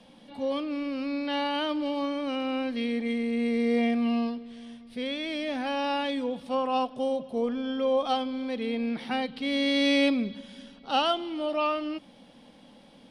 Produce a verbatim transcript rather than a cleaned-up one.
كنا منذرين فيها يفرق كل أمر حكيم أمرا